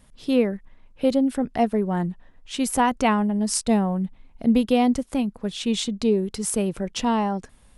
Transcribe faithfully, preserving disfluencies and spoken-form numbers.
Here, hidden from everyone, she sat down on a stone and began to think what she should do to save her child.